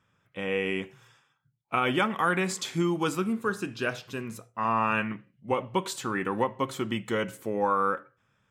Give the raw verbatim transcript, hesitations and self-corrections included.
a, a young artist who was looking for suggestions on what books to read or what books would be good for